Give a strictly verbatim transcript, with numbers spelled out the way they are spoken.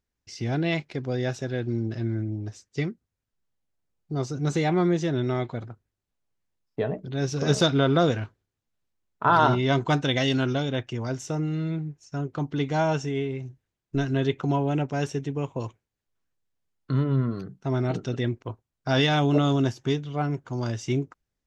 Misiones que podía hacer en, en Steam. No, se- no se llaman misiones, no me acuerdo. ¿Opciones? Pero eso, eso ¿Cómo? los logros. Y Ah, yo encuentro que hay unos logros que igual son, son complicados y no, no eres como bueno para ese tipo de juegos. mm, Toman harto tiempo. Había uno, un speedrun como de cinco